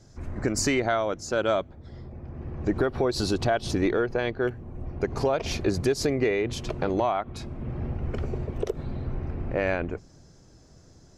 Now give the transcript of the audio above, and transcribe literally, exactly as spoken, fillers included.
You can see how it's set up. The grip hoist is attached to the earth anchor. The clutch is disengaged and locked. And